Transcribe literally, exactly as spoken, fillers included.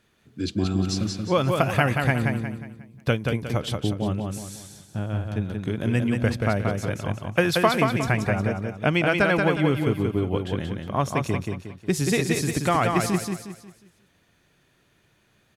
This my answer. Well, and the fact Harry Kane don't think touch the ball once. Uh, didn't look good, and then your best player got sent off. It's funny with Tanganga down. I mean, I don't know what you were for when we were watching it. I was thinking, this is it. This is the guy. This is.